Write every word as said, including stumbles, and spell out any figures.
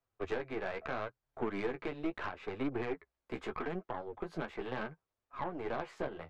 म्हज्या गिरायकाक कुरियर केल्ली खाशेली भेट तिचे कडेन पावूंकच नाशिल्ल्यान हांव निराश जाल्लें.